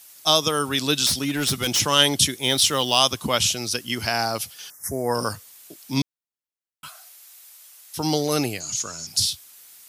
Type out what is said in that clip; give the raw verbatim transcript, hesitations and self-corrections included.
other religious leaders have been trying to answer a lot of the questions that you have for, for millennia, friends.